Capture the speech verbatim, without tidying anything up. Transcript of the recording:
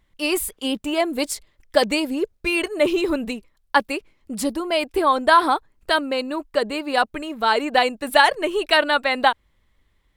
ਇਸ A T M ਵਿੱਚ ਕਦੇ ਵੀ ਭੀੜ ਨਹੀਂ ਹੁੰਦੀ ਅਤੇ ਜਦੋਂ ਮੈਂ ਇੱਥੇ ਆਉਂਦਾ ਹਾਂ ਤਾਂ ਮੈਨੂੰ ਕਦੇ ਵੀ ਆਪਣੀ ਵਾਰੀ ਦਾ ਇੰਤਜ਼ਾਰ ਨਹੀਂ ਕਰਨਾ ਪੈਂਦਾ।